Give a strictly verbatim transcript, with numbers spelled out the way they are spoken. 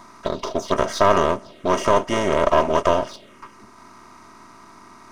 用屠夫的砂轮磨削边缘而磨刀。